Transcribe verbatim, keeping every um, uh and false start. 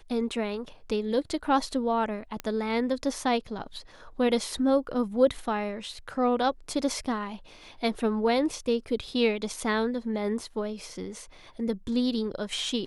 and drank, they looked across the water at the land of the Cyclops, where the smoke of wood fires curled up to the sky, and from whence they could hear the sound of men's voices and the bleating of sheep.